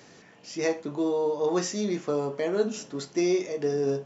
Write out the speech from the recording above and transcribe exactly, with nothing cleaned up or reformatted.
she had to go oversea with her parents to stay at the